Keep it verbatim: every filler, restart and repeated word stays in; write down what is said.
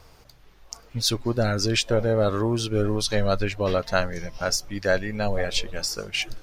این سکوت ارزش داره و روز به روز قیمتش بالاتر میره، پس بی دلیل نباید شکسته بشه.